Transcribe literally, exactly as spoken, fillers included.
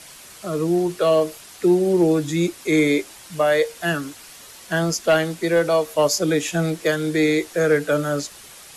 Root of two rho g A by M. Hence time period of oscillation can be written as